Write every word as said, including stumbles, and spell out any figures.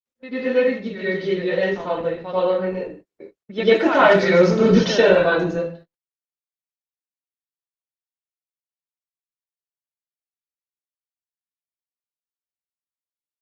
Birileri gidiyor geliyor el sallayıp falan hani yakıt harcıyoruz durduk yere bence.